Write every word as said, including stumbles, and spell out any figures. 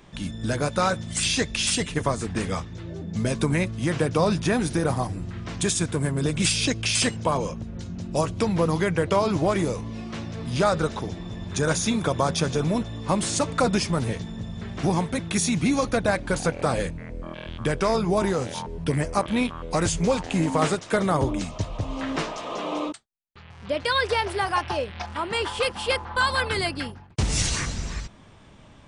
की लगातार शिक शिक हिफाजत देगा। मैं तुम्हें ये डेटॉल जेम्स दे रहा हूँ जिससे तुम्हें मिलेगी शिक शिक पावर और तुम बनोगे डेटॉल वॉरियर। याद रखो, जरासीम का बादशाह जरमून हम सबका दुश्मन है। वो हम पे किसी भी वक्त अटैक कर सकता है। डेटॉल वॉरियर्स, तुम्हें अपनी और इस मुल्क की हिफाजत करना होगी। डेटॉल जेम्स लगा के हमें शिक शिक पावर मिलेगी।